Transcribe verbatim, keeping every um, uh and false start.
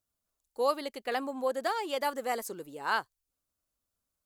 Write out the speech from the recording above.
கோவிலுக்கு கிளம்பும்போது தான் ஏதாவது வேல சொல்லுவியா?